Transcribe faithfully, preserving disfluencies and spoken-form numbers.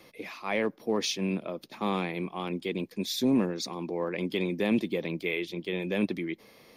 a higher portion of time on getting consumers on board and getting them to get engaged and getting them to be